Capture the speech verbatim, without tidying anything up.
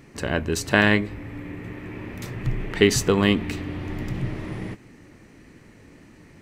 to add this tag, paste the link,